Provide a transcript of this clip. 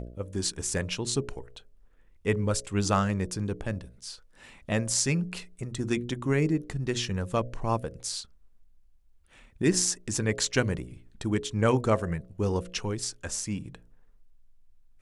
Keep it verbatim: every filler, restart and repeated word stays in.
of this essential support, it must resign its independence and sink into the degraded condition of a province. This is an extremity to which no government will of choice accede.